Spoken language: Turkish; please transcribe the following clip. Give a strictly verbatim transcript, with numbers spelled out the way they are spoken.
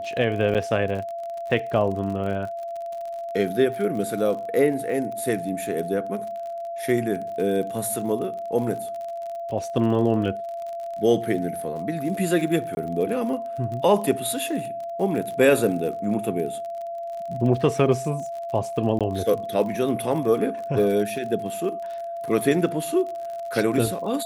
hiç evde vesaire? Tek kaldığında veya. Evde yapıyorum. Mesela en en sevdiğim şey evde yapmak şeyli e, pastırmalı omlet. Pastırmalı omlet. Bol peynirli falan. Bildiğim pizza gibi yapıyorum böyle ama hı hı. altyapısı şey omlet. Beyaz hem de yumurta beyazı. Yumurta sarısız pastırmalı omlet. Sa- tabii canım tam böyle e, şey deposu, protein deposu, kalorisi az